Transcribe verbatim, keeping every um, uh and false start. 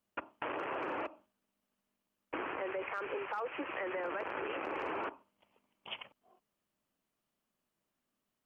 And they come in pouches and they're wet.